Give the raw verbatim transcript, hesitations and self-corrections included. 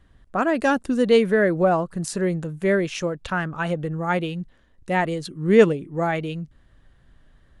But I got through the day very well, considering the very short time I had been riding, that is, really riding.